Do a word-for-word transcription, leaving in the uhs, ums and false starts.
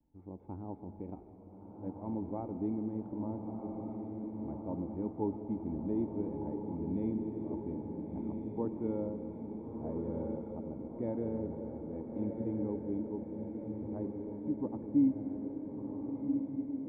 Wat verhaal van Ferhat. Hij heeft allemaal zware dingen meegemaakt, maar hij staat nog heel positief in het leven en hij onderneemt. Hij gaat sporten, hij uh, gaat naar de kerk, hij werkt in kringloopwinkels. Hij is super actief.